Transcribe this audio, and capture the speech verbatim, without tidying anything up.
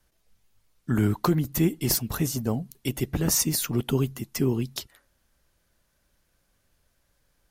Le comité et son président étaient placés sous l'autorité théorique